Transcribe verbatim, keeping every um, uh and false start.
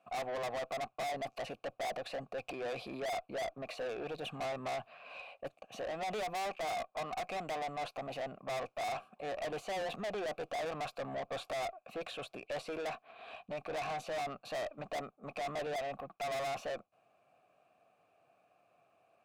avulla voi panna painetta sitten päätöksentekijöihin ja, ja miksei yritysmaailmaan. Että se median valta on agendalle nostamisen valtaa. Eli se, jos media pitää ilmastonmuutosta fiksusti esillä, niin kyllähän se on se, mitä, mikä media niin kuin tavallaan se